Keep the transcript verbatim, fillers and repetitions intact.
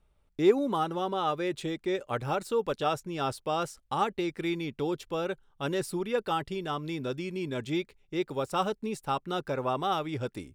એવું માનવામાં આવે છે કે અઢારસો પચાસની આસપાસ આ ટેકરીની ટોચ પર અને સૂર્યકાંઠી નામની નદીની નજીક એક વસાહતની સ્થાપના કરવામાં આવી હતી.